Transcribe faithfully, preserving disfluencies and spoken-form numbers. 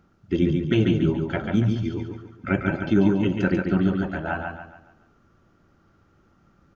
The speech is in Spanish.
del Imperio carolingio repartió el territorio catalán.